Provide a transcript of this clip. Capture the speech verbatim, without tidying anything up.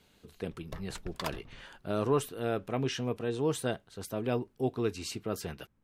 темпы несколько упали. Рост промышленного производства составлял около десять процентов.